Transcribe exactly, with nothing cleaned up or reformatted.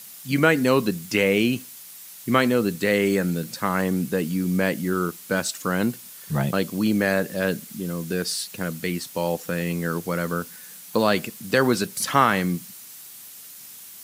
you might know the day, you might know the day and the time that you met your best friend. Right. Like we met at, you know, this kind of baseball thing or whatever. But like there was a time